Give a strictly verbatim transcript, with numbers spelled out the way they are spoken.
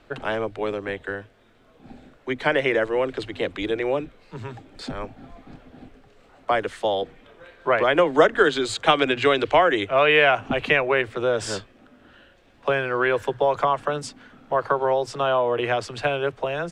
I am a Boilermaker. We kind of hate everyone because we can't beat anyone. Mm-hmm. So, by default. Right. But I know Rutgers is coming to join the party. Oh, yeah. I can't wait for this. Yeah. Playing in a real football conference. Mark Herberholz and I already have some tentative plans.